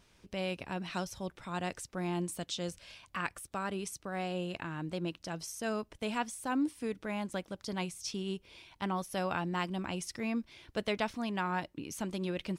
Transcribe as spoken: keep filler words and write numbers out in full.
big um, household products brands such as Axe body spray. Um, they make Dove soap. They have some food brands like Lipton iced tea and also uh, Magnum ice cream, but they're definitely not something you would consider